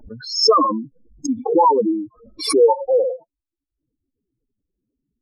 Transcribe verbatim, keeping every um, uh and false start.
some equality for all.